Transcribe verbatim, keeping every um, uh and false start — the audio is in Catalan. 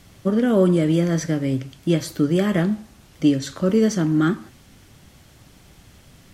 Ordre on hi havia desgavell, i estudiàrem, Dioscòrides en mà,